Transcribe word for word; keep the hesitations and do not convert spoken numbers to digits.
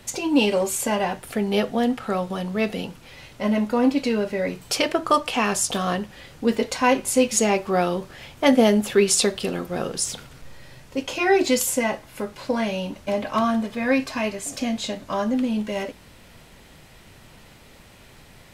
sixteen needles set up for knit one, purl one ribbing, and I'm going to do a very typical cast on with a tight zigzag row and then three circular rows. The carriage is set for plain and on the very tightest tension on the main bed.